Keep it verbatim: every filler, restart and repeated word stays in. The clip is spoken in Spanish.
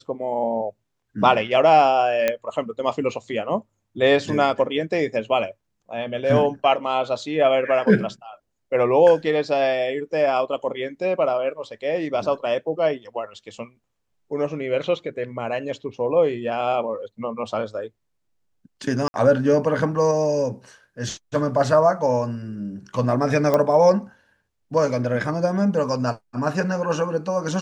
como, vale, y ahora, eh, por ejemplo, tema filosofía, ¿no? Lees una corriente y dices, vale, eh, me leo un par más así a ver para contrastar. Pero luego quieres eh, irte a otra corriente para ver no sé qué y vas a otra época y, bueno, es que son unos universos que te enmarañas tú solo y ya bueno, no, no sales de ahí. Sí, no. A ver, yo, por ejemplo, eso me pasaba con, con Dalmacio Negro Pavón, bueno, con Terrejano también, pero con Dalmacio Negro sobre todo, que eso